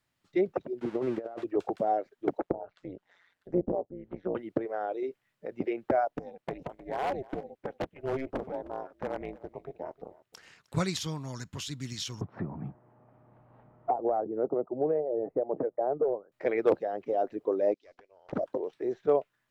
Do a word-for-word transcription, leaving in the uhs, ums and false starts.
pazienti, quindi non in grado di occuparsi, di occuparsi dei propri bisogni primari, eh, diventa per, per i familiari, per, per tutti noi un problema veramente complicato. Quali sono le possibili soluzioni? Ah, guardi, noi come Comune stiamo cercando, credo che anche altri colleghi abbiano fatto lo stesso,